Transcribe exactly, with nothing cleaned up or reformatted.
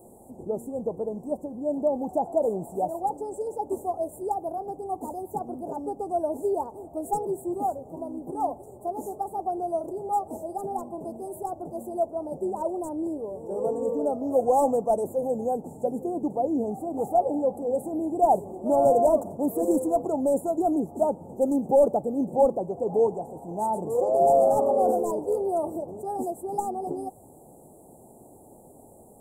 Lo siento, pero en ti estoy viendo muchas carencias. Pero guacho, en serio esa tu poesía, de rap no tengo carencia porque rapeo todos los días, con sangre y sudor, como mi bro. ¿Sabes qué pasa cuando lo rimo? Hoy gano la competencia porque se lo prometí a un amigo. Pero cuando dijiste un amigo, wow, me parece genial. Saliste de tu país, en serio, ¿sabes lo que es emigrar? No, ¿verdad? En serio, hice una promesa de amistad. ¿Qué me importa? ¿Qué me importa? Yo te voy a asesinar. Yo te voy a llevar como Ronaldinho. Yo a Venezuela no le niegues.